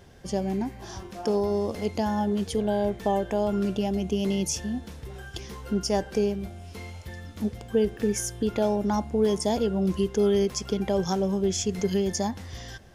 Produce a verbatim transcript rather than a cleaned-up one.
যাবে না। তো এটা আমি চুলার পাওয়ারটা মিডিয়ামে দিয়ে নিয়েছি যাতে উপরের ক্রিস্পিটাও না পুড়ে যায় এবং ভিতরে চিকেনটাও ভালোভাবে সিদ্ধ হয়ে যায়।